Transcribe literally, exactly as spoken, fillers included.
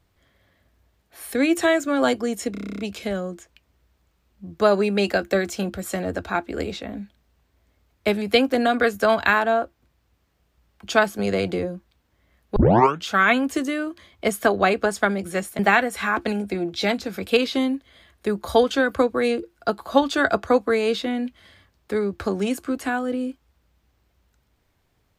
Three times more likely to be killed, but we make up thirteen percent of the population. If you think the numbers don't add up, trust me, they do. What we're trying to do is to wipe us from existence. And that is happening through gentrification, through culture appropriate, uh, culture appropriation, through police brutality.